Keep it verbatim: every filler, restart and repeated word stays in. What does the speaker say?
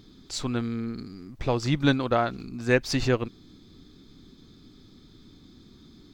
zu einem plausiblen oder selbstsicheren